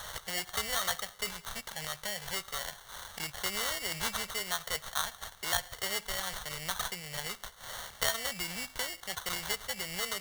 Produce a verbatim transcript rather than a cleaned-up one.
Et les premiers en matière politique, on entend G T R. Le premier, le Digital Market Act, l'acte européen sur le marché numérique, permet de lutter contre les effets de monopoles